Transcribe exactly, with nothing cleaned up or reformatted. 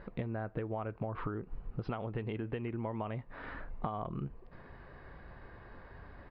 in that they wanted more fruit. That's not what they needed. They needed more money. Um,